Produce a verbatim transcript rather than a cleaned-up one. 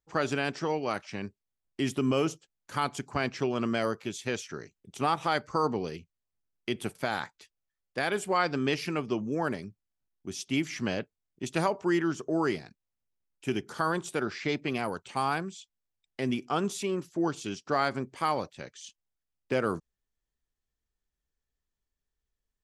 presidential election is the most consequential in America's history. It's not hyperbole. It's a fact. That is why the mission of The Warning with Steve Schmidt is to help readers orient to the currents that are shaping our times and the unseen forces driving politics that are